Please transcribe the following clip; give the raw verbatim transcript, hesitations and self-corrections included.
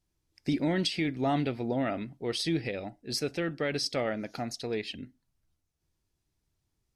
The orange-hued Lambda Velorum, or Suhail, is the third brightest star in the constellation.